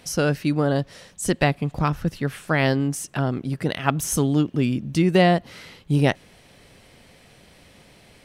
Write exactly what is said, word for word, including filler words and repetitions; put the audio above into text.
So if you want to sit back and quaff with your friends, um, you can absolutely do that. You got